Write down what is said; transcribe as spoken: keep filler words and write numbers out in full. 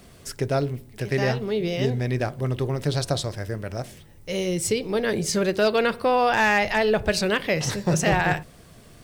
¿Qué tal, Cecilia? ¿Qué tal? Muy bien. Bienvenida. Bueno, tú conoces a esta asociación, ¿verdad? Eh, sí, bueno, y sobre todo conozco a, a los personajes. O sea,